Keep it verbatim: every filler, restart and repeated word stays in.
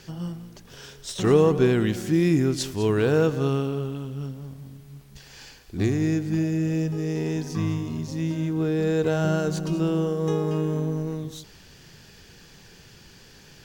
Strawberry fields forever. Living is easy with eyes closed.